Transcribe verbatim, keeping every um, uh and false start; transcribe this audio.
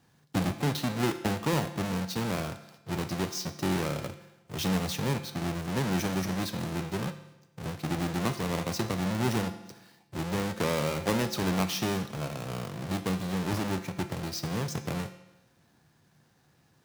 et de contribuer encore au maintien de la diversité euh, générationnelle, parce que vous-même, les jeunes d'aujourd'hui sont les vieux de demain, donc les vieux de demain, il faudra remplacer par de nouveaux jeunes. Et donc, euh, remettre sur le marché euh, des pavillons aujourd'hui occupés par des seniors, ça permet